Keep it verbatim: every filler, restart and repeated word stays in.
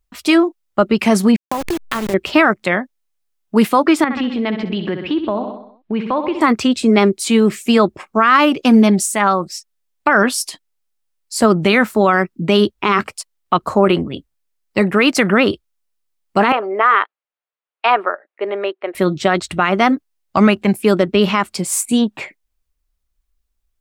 have to, but because we focus on their character, we focus on teaching them to be good people, we focus on teaching them to feel pride in themselves first, so therefore they act accordingly. Their grades are great, but I am not ever going to make them feel judged by them or make them feel that they have to seek